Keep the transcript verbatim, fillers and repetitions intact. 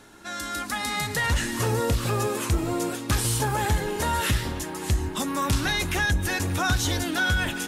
온몸에 가득 퍼진 널